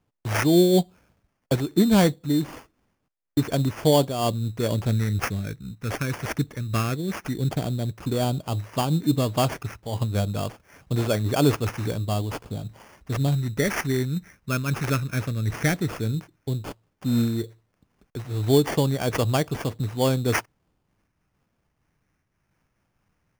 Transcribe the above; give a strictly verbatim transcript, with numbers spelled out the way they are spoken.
so, also inhaltlich sich an die Vorgaben der Unternehmen zu halten. Das heißt, es gibt Embargos, die unter anderem klären, ab wann über was gesprochen werden darf. Und das ist eigentlich alles, was diese Embargos klären. Das machen die deswegen, weil manche Sachen einfach noch nicht fertig sind und die sowohl Sony als auch Microsoft nicht wollen, dass